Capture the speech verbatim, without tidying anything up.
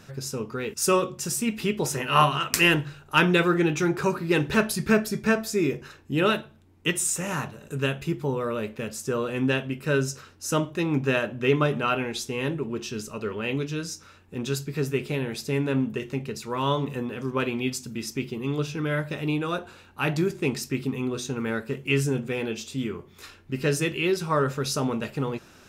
It's so great. So to see people saying, oh man, I'm never gonna drink Coke again, Pepsi, Pepsi, Pepsi. You know what? It's sad that people are like that still, and that because something that they might not understand, which is other languages, and just because they can't understand them, they think it's wrong, and everybody needs to be speaking English in America. And you know what? I do think speaking English in America is an advantage to you, because it is harder for someone that can only